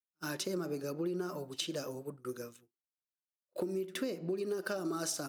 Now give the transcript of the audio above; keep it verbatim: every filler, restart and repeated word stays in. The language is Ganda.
ate emabega bulina obukira obuddugavu. Ku mitwe bulinako amaaso